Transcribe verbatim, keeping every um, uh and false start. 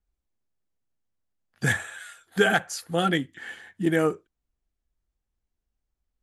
That's funny. You know